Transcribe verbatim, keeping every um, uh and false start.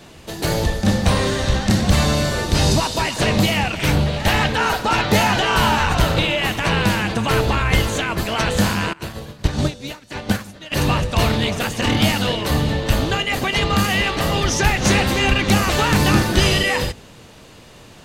Два пальца вверх, это победа! И это два пальца в глаза. Мы бьемся насмерть во вторник за среду, но не понимаем уже четверга в этом мире.